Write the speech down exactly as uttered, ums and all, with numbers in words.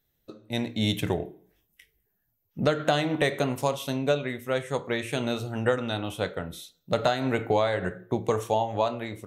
in each row. The time taken for single refresh operation is one hundred nanoseconds. The time required to perform one refresh